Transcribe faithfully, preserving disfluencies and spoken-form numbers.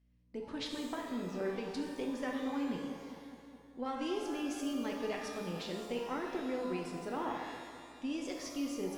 They push my buttons or they do things that annoy me. While these may seem like good explanations, they aren't the real reasons at all. These excuses